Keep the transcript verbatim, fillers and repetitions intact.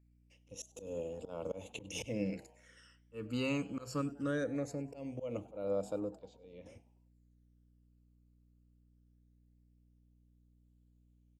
Este, la verdad es que bien, eh, bien, no son, no, no son tan buenos para la salud que se diga.